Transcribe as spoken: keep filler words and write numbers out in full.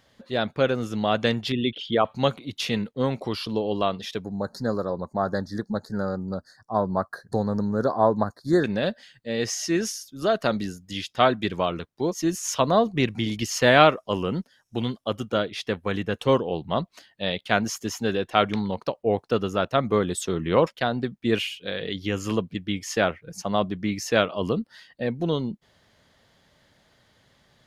Yani paranızı madencilik yapmak için ön koşulu olan işte bu makineleri almak, madencilik makinelerini almak, donanımları almak yerine e, siz zaten biz dijital bir varlık bu. Siz sanal bir bilgisayar alın. Bunun adı da işte validatör olma. E, kendi sitesinde de ethereum nokta org'da da zaten böyle söylüyor. Kendi bir e, yazılı bir bilgisayar, sanal bir bilgisayar alın. E, bunun